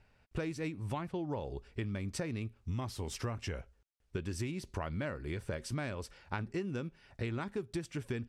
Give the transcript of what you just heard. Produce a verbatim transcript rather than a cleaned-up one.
plays a vital role in maintaining muscle structure. The disease primarily affects males, and in them, a lack of dystrophin